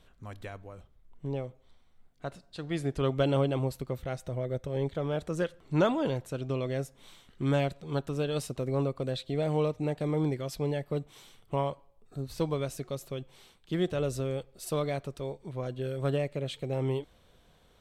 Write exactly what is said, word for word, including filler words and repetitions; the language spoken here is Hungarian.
Nagyjából. Jó. Hát csak bízni tudok benne, hogy nem hoztuk a frászt a hallgatóinkra, mert azért nem olyan egyszerű dolog ez, mert, mert azért összetett gondolkodás kíván, holott nekem meg mindig azt mondják, hogy ha szóba vesszük azt, hogy kivitelező szolgáltató vagy, vagy elkereskedelmi